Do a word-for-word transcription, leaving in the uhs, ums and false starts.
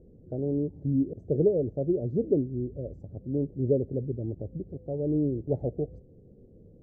قانوني في استغلال فظيع جدا للصحفيين، لذلك لابد من تطبيق القوانين وحقوق